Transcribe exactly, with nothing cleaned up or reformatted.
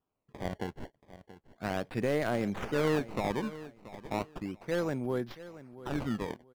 Uh, today I am still Salden, off to Carolyn Woods, Isenburg.